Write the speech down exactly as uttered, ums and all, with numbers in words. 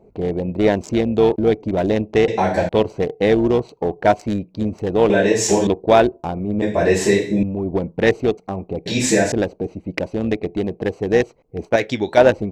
que vendrían siendo lo equivalente a catorce euros o casi quince dólares, por lo cual a mí me parece un muy buen precio, aunque aquí se hace la especificación de que tiene tres C Ds, está equivocada.